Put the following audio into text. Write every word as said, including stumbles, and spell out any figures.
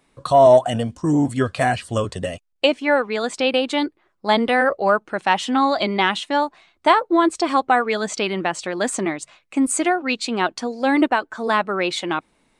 Call and improve your cash flow today. If you're a real estate agent, lender, or professional in Nashville that wants to help our real estate investor listeners, consider reaching out to learn about collaboration opportunities.